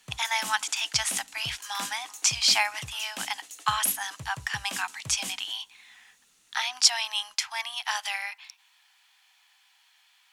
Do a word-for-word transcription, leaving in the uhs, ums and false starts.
and I want to take just a brief moment to share with you an awesome upcoming opportunity. I'm joining twenty other